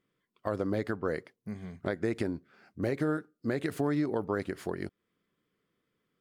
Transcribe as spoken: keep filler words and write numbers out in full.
are the make or break. Mm-hmm. Like they can make or make it for you or break it for you.